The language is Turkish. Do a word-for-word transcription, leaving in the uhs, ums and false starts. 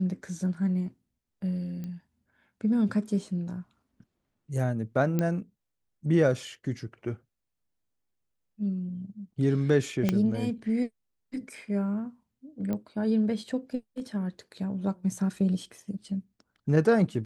Şimdi kızın hani eee, bilmiyorum kaç yaşında. Yani benden bir yaş küçüktü. Hmm. yirmi beş Ya yaşındaydı. yine büyük ya. Yok ya, yirmi beş çok geç artık ya, uzak mesafe ilişkisi için. Neden ki?